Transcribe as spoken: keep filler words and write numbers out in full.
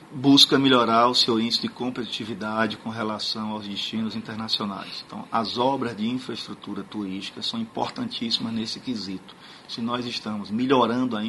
busca melhorar o seu índice de competitividade com relação aos destinos internacionais. Então, as obras de infraestrutura turística são importantíssimas nesse quesito. Se nós estamos melhorando a